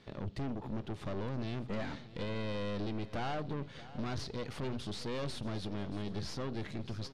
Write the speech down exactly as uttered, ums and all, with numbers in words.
o tempo, como tu falou, né, é, é limitado, mas é, foi um sucesso, mais uma, uma edição de Quinto Festival